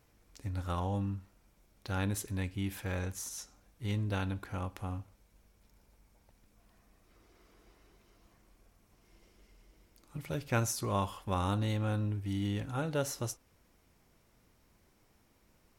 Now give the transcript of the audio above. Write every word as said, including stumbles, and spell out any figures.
den Raum deines Energiefelds in deinem Körper. Und vielleicht kannst du auch wahrnehmen, wie all das, was